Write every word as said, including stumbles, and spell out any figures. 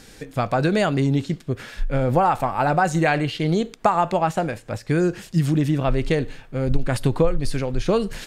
Enfin, pas de merde, mais une équipe... Euh, voilà, enfin, à la base, il est allé chez Nip par rapport à sa meuf, parce qu'il voulait vivre avec elle, euh, donc à Stockholm, et ce genre de choses.